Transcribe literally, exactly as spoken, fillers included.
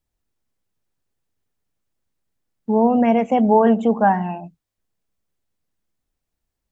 वो मेरे से बोल चुका है।